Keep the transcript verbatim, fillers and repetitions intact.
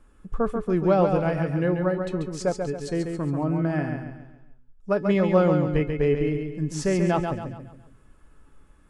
Perfectly well that I have no right to accept it save from one man. Let me alone, big baby, and say nothing.